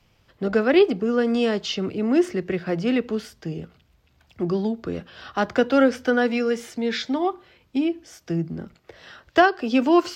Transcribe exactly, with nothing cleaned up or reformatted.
Но говорить было не о чем, и мысли приходили пустые, глупые, от которых становилось смешно и стыдно. Так его все